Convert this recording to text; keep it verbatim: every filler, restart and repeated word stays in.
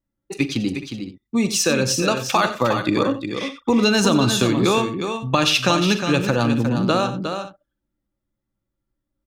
milletvekili. Bu ikisi arasında fark var diyor. Bunu da ne zaman söylüyor? Başkanlık referandumunda